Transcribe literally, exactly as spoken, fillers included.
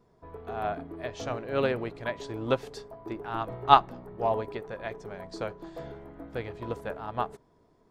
uh, as shown earlier, we can actually lift the arm up while we get that activating. So I think if you lift that arm up,